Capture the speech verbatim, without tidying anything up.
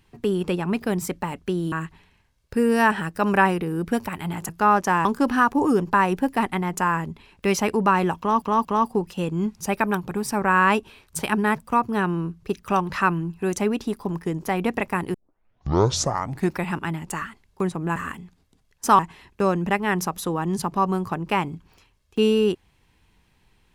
ปีแต่ยังไม่เกินสิบแปดปีเพื่อหากำไรหรือเพื่อการอนาจารก็จะคือพาผู้อื่นไปเพื่อการอนาจารโดยใช้อุบายหลอกล่อล่อล่อขู่เข็นใช้กำลังประทุษร้ายใช้อำนาจครอบงำผิดคลองธรรมหรือใช้วิธีข่มขืนใจด้วยประการอื่นสามคือกระทำอนาจารคุณสมรานสองโดนพนักงานสอบสวนสพเมืองขอนแก่นที่